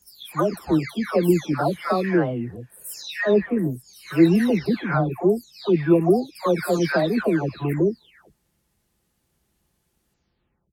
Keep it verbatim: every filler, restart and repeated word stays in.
Workforce की कमी की बात सामने आई है। ऐसे में विभिन्न हितधारकों, उद्यमों और कर्मचारी संगठनों में